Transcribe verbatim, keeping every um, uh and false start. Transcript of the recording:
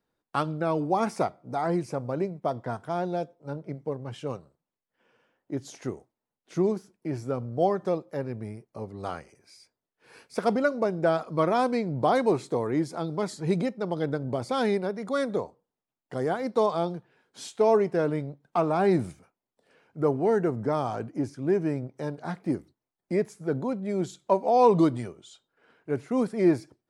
ang nawasak dahil sa maling pagkakalat ng impormasyon. It's true. Truth is the mortal enemy of lies. Sa kabilang banda, maraming Bible stories ang mas higit na magandang basahin at ikwento. Kaya ito ang storytelling alive. The Word of God is living and active. It's the good news of all good news. The truth is,